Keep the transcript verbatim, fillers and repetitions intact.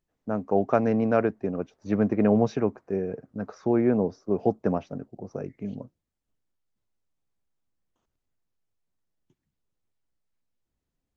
なんかお金になるっていうのがちょっと自分的に面白くて、なんかそういうのをすごい掘ってましたね、ここ最近は。